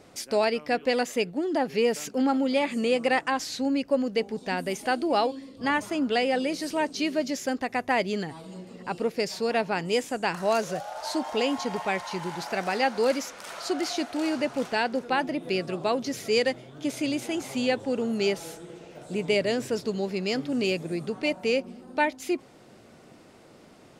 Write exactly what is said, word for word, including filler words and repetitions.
Histórica, pela segunda vez, uma mulher negra assume como deputada estadual na Assembleia Legislativa de Santa Catarina. A professora Vanessa da Rosa, suplente do Partido dos Trabalhadores, substitui o deputado Padre Pedro Baldiceira, que se licencia por um mês. Lideranças do movimento negro e do P T participam.